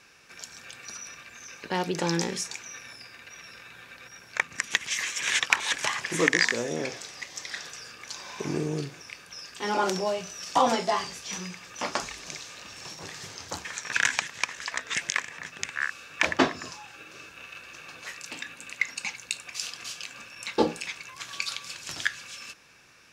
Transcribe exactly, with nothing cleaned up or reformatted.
That'll be Donna's. How about this guy, yeah. The new one. I don't want a boy. Oh, my back is killing me.